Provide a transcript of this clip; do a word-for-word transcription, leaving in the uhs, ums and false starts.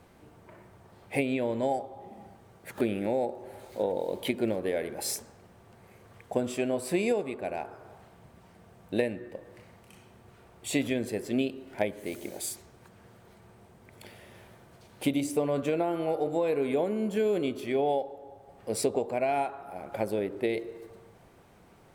変容の福音を聞くのであります。今週の水曜日からレント、四旬節に入っていきます。キリストの受難を覚えるよんじゅうにちをそこから数えて